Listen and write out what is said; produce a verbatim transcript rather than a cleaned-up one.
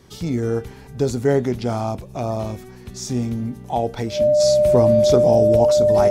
here does a very good job of seeing all patients from sort of all walks of life.